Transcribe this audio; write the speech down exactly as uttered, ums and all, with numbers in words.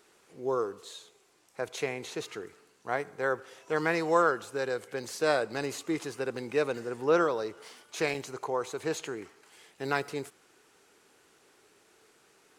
words have changed history, right? There, there are many words that have been said, many speeches that have been given that have literally changed the course of history. In nineteen